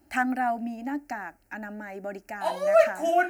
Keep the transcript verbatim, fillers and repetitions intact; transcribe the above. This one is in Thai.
ทางเรามีหน้ากากอนามัยบริการนะคะคุณ